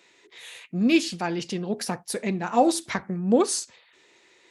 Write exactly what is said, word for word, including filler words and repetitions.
Nicht, weil ich den Rucksack zu Ende auspacken muss.